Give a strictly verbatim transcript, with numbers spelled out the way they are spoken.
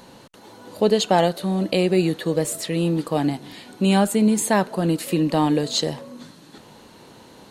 خودش براتون عیب یوتیوب استریم میکنه. نیازی نیست صبر کنید فیلم دانلود شه.